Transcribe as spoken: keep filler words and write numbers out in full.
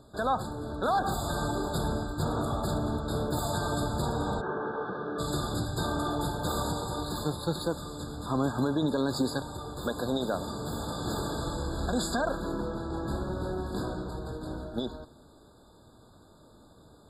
चलो sir sir sir हमें हमें भी निकलना चाहिए सर। मैं कहीं नहीं जा रहा। अरे सर मीर